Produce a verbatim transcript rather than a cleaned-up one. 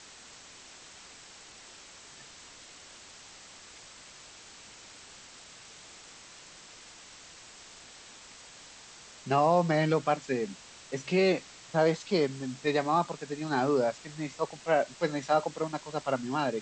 No, Melo, parce. Es que, ¿sabes qué? Me- Te llamaba porque tenía una duda. Es que necesito comprar, pues necesitaba comprar una cosa para mi madre.